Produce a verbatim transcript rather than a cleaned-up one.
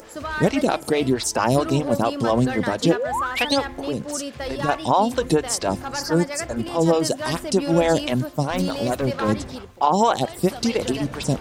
Ready to upgrade your style game without blowing your budget? Check out Quince. They've got all the good stuff, skirts and polos, activewear, and fine leather goods, all at fifty to eighty percent